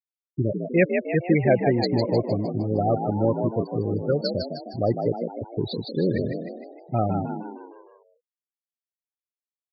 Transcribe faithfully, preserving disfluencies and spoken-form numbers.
You know, if, if we had things more open and allowed for more people to really build stuff, like what the case is doing, um,